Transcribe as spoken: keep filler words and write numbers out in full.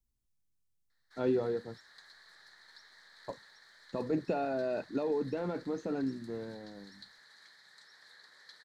ايوه ايوه فاهم. طب انت لو قدامك مثلا،